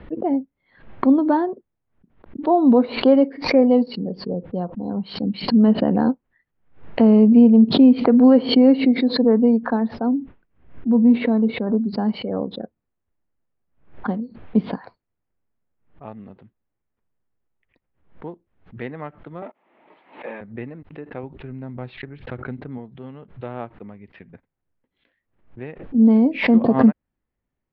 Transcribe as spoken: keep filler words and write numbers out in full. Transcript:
Bir de bunu ben bomboş gereksiz şeyler için de sürekli yapmaya başlamıştım. Mesela e, diyelim ki işte bulaşığı şu şu sürede yıkarsam bugün şöyle şöyle güzel şey olacak. Hani misal. Anladım. Bu benim aklıma e, benim de tavuk türünden başka bir takıntım olduğunu daha aklıma getirdi. Ve Ne? Sen şu takın ana